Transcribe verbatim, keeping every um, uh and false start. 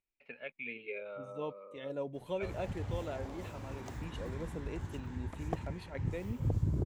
الاكل بالظبط، يعني آه، لو بخار لو الاكل طالع الريحه ما عجبتنيش، او مثلا لقيت ان في ريحه مش عجباني،